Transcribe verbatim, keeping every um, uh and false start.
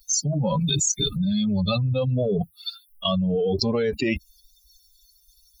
そうなんですけどね。もうだんだんもう、あの、衰えて